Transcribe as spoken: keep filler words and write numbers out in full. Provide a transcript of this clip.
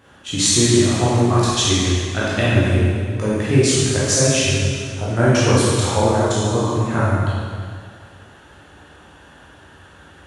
She stood in a humble attitude, and Emily, though pierced with vexation, had no choice but to hold out a welcoming hand.